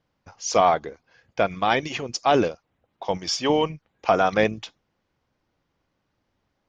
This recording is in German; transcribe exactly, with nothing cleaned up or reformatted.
sage, dann meine ich uns alle, Kommission, Parlament.